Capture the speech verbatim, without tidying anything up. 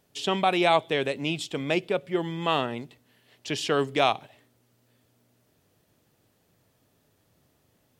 somebody out there that needs to make up your mind to serve God.